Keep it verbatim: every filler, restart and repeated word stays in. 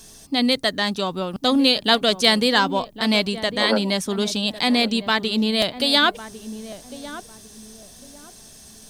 နှစ်နှစ်သက်တမ်းကျော်ပြောသုံးနှစ်လောက်တော့ကြံသေးတာပေါ့ N L D သက်တမ်းအနေနဲ့ဆိုလို့ရှိရင် N L D ပါတီအနေနဲ့ကရား